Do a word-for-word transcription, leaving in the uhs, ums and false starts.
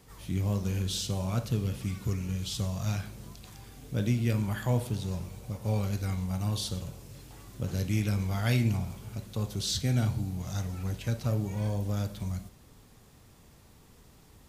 في هذه الساعة وفي كل ساعة وليا وحافظا وقائدا وناصرا ودليلا وعينا حتى تسكنه أرضك طوعا وتمكنا